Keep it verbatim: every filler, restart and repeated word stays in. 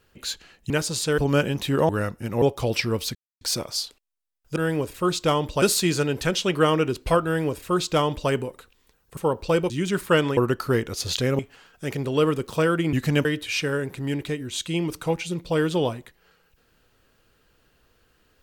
you necessarily implement into your own program in order to build a culture of success. Partnering with First Down Play. This season, Intentionally Grounded is partnering with First Down Playbook. For a playbook user-friendly in order to create a sustainable and can deliver the clarity you can to share and communicate your scheme with coaches and players alike.